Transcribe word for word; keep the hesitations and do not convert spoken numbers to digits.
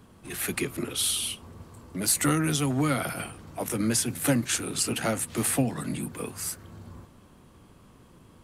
Forgiveness. Mystra is aware of the misadventures that have befallen you both.